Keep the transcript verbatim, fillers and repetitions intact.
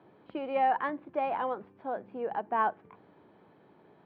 Studio, and today I want to talk to you about